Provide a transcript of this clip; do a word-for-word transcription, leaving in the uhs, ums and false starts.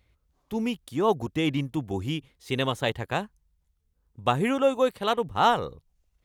তুমি কিয় গোটেই দিনটো বহি চিনেমা চাই থাকা? বাহিৰলৈ গৈ খেলাটো ভাল!